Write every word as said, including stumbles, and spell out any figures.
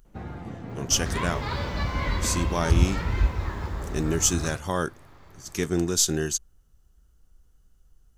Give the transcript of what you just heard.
Don't check it out. C Y E and Nurses at Heart is giving listeners